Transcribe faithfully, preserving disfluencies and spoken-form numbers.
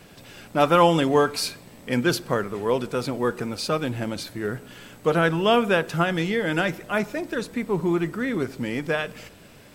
Now, that only works in this part of the world. It doesn't work in the southern hemisphere. But I love that time of year, and I, th- I think there's people who would agree with me that